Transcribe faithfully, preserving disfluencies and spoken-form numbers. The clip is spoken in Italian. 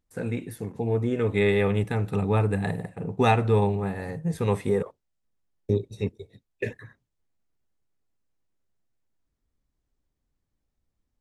sta lì sul comodino che ogni tanto la guarda, e lo guardo e ne sono fiero. Sì, sì, sì.